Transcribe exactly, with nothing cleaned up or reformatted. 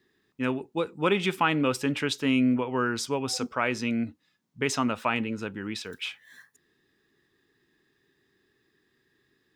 You know, what what did you find most interesting? What was what was surprising based on the findings of your research?